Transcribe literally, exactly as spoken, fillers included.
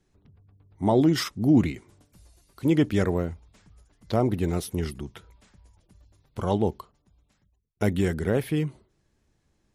Малыш Гури. Книга первая. Там, где нас не ждут. Пролог. О географии,